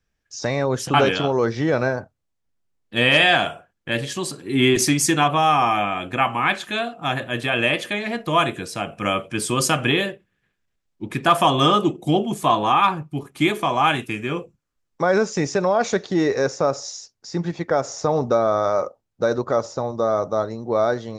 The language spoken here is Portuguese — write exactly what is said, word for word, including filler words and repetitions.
Sem o estudo da sabe? etimologia, né? É, a gente não, e você ensinava a gramática, a, a dialética e a retórica, sabe? Para a pessoa saber o que tá falando, como falar, por que falar, entendeu? Mas assim, você não acha que essa s- simplificação da, da educação da, da linguagem